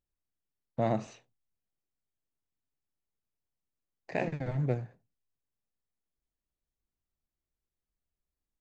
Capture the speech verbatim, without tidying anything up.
Nossa, caramba.